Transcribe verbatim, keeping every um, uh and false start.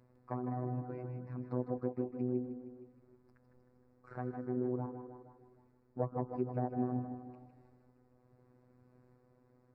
ก่อนคุณตัวเองทำตัวปกติดีใครจะไปรู้ล่ะว่าเขาคิดแบบนั้น